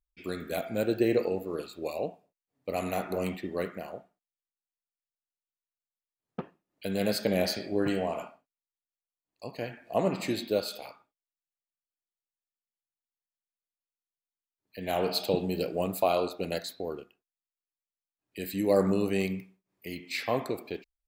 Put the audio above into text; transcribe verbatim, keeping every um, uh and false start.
bring that metadata over as well, but I'm not going to right now. And then it's going to ask me, where do you want it? Okay, I'm going to choose desktop. And now it's told me that one file has been exported. If you are moving a chunk of pictures